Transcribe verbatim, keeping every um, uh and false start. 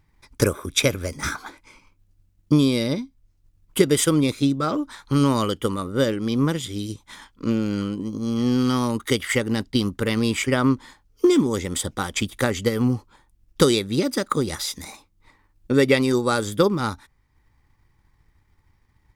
Trochu červenám. Nie? Tebe som nechýbal? No ale to ma veľmi mrzí. No, keď však nad tým premýšľam, nemôžem sa páčiť každému. To je viac ako jasné. Veď ani u vás doma